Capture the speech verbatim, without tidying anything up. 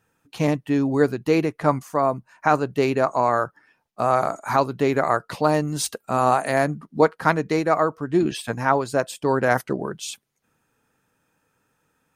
can't do, where the data come from, how the data are uh, how the data are cleansed, uh, and what kind of data are produced, and how is that stored afterwards.